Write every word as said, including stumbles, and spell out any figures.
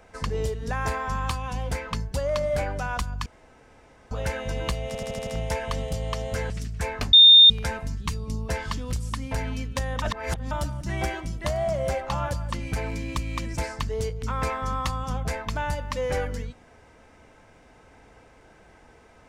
The light way back west. If you should see them, I don't think they are thieves. They are my very